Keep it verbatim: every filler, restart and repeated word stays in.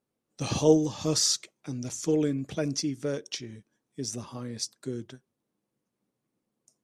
The hull husk and the full in plenty virtue is the highest good.